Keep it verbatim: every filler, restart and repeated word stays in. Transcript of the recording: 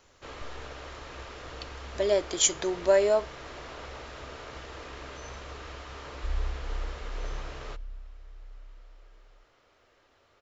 Блядь, ты че, долбоеб?